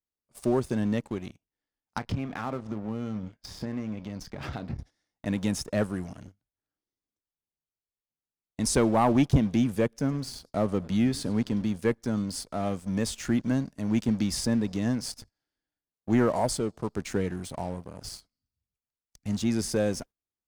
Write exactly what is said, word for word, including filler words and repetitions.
forth in iniquity. I came out of the womb sinning against God and against everyone. And so while we can be victims of abuse and we can be victims of mistreatment and we can be sinned against, we are also perpetrators, all of us. And Jesus says,